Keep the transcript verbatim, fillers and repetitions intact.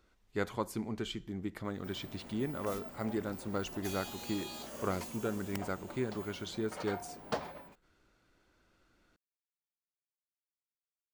ja trotzdem unterschiedlich, den Weg kann man ja unterschiedlich gehen, aber haben dir dann zum Beispiel gesagt, okay, oder hast du dann mit denen gesagt, okay, du recherchierst jetzt